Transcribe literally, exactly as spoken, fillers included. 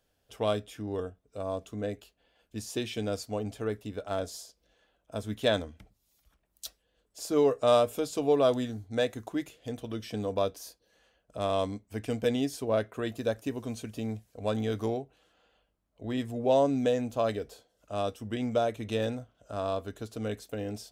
try to uh, to make this session as more interactive as as we can. So uh, first of all, I will make a quick introduction about um, the company. So I created Activo Consulting one year ago with one main target, uh, to bring back again uh, the customer experience